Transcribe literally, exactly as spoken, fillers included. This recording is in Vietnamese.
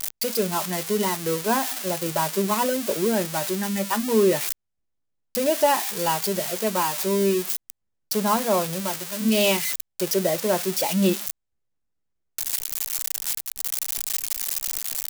Cái trường hợp này tôi làm được á, là vì bà tôi quá lớn tuổi rồi, bà tôi năm nay tám mươi à. Thứ nhất á, là tôi để cho bà tôi, tôi nói rồi nhưng bà tôi không nghe, thì tôi để cho bà tôi trải nghiệm.